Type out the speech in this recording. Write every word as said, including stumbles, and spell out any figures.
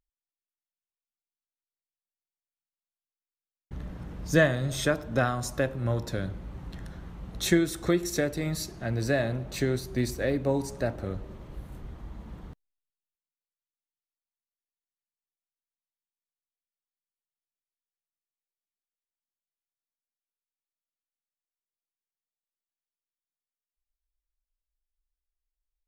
Then shut down step motor. Choose Quick Settings and then choose Disable Stepper.